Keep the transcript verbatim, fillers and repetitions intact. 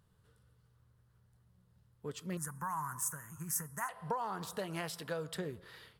which means a bronze thing. He said, that bronze thing has to go too.